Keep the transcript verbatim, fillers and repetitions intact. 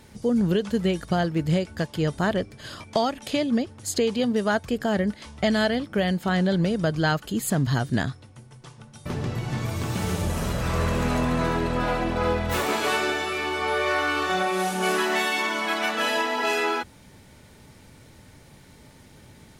पूर्ण वृद्ध देखभाल विधेयक का किया पारित। और खेल में स्टेडियम विवाद के कारण एनआरएल ग्रैंड फाइनल में बदलाव की संभावना।